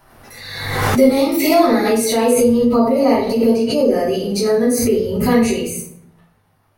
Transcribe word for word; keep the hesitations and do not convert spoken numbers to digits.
The name Fiona is rising in popularity, particularly in German-speaking countries.